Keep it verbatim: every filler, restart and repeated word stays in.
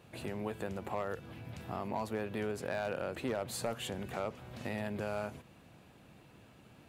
within the part. Um, all we had to do is add a P O B suction cup and uh,